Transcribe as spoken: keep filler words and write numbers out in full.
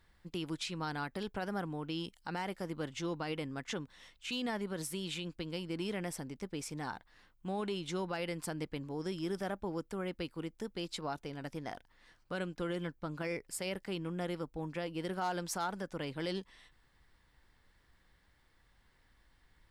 D உச்சி மாநாட்டில் பிரதமர் மோடி, அமெரிக்க அதிபர் ஜோ பைடன் மற்றும் சீன அதிபர் ஜி ஜின்பிங்கை திடீரென சந்தித்து பேசினார். மோடி ஜோ பைடன் சந்திப்பின் போது இருதரப்பு ஒத்துழைப்பை குறித்து பேச்சுவார்த்தை நடத்தினர். வரும் தொழில்நுட்பங்கள், செயற்கை நுண்ணறிவு போன்ற எதிர்காலம் சார்ந்த துறைகளில்